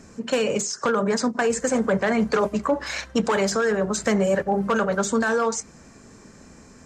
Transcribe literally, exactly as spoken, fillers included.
que es, Colombia es un país que se encuentra en el trópico y por eso debemos tener un, por lo menos una dosis